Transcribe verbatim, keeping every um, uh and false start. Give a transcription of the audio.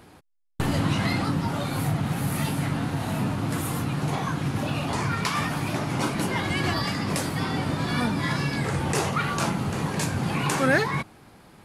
これ